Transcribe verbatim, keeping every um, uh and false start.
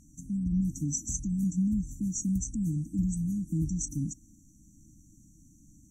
Notice stands north facing stand and is walking distance.